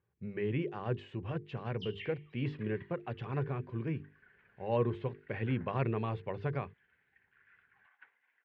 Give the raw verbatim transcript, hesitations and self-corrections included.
میری آج صبح چار بج کر تیس منٹ پر اچانک آنکھ کھل گئی اور اس وقت پہلی بار نماز پڑھ سکا۔